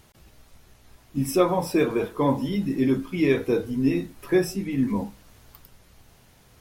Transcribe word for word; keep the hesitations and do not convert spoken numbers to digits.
Ils s'avancèrent vers Candide et le prièrent à dîner très civilement.